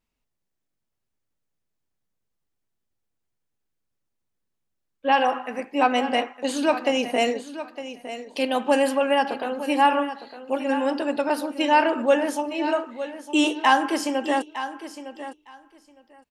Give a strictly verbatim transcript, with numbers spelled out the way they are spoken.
Claro, efectivamente, eso es lo que te dice él, eso es lo que te dice él, que no puedes volver a tocar un cigarro, porque en el momento que tocas un cigarro vuelves a unirlo y aunque si no te das, aunque si no te das, aunque si no te das